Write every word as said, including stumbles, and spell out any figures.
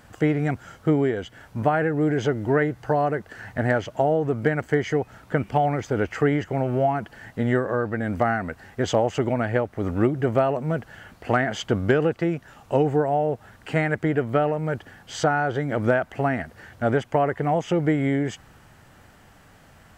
feeding them who is. Vita-Root is a great product and has all the beneficial components that a tree is going to want in your urban environment. It's also going to help with root development, plant stability, overall canopy development, sizing of that plant. Now this product can also be used